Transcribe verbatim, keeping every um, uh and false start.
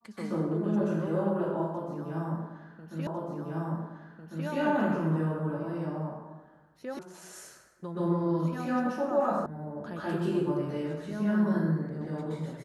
그래서 운동을 좀 배워보려고 하거든요. 음 수영 음 수영을 수영을 좀 좀 배워보려고 해요. 수영 너무 너무 수영 수영 초보라서 초보라서 갈 갈 길이 길이 먼데 먼데 혹시 수영은 수영은 배워 배워 보신 적 있으세요?